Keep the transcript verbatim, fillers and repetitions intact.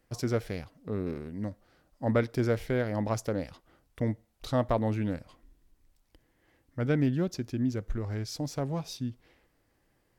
tes affaires. Euh, non. Emballe tes affaires et embrasse ta mère. Ton train part dans une heure. Madame Elliot s'était mise à pleurer, sans savoir si